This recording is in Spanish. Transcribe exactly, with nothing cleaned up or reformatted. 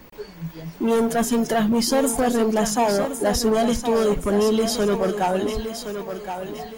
Mientras el transmisor fue reemplazado, la señal estuvo disponible solo por cable.